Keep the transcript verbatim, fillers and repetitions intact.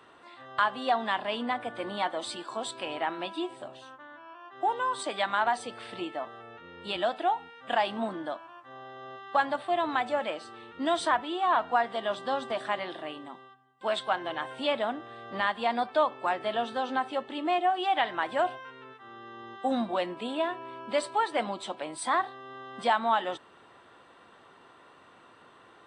Había una reina que tenía dos hijos que eran mellizos. Uno se llamaba Sigfrido y el otro Raimundo. Cuando fueron mayores, no sabía a cuál de los dos dejar el reino, pues cuando nacieron, nadie notó cuál de los dos nació primero y era el mayor. Un buen día, después de mucho pensar, llamó a los